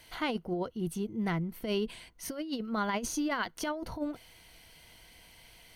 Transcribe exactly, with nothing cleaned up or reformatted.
泰国以及南非，所以马来西亚交通